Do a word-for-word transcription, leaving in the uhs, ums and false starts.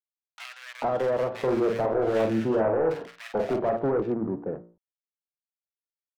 Are arrazoietago handiago okupatu egin dute.